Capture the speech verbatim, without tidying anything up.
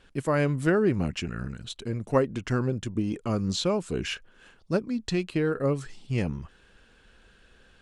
If I am very much in earnest and quite determined to be unselfish, let me take care of him.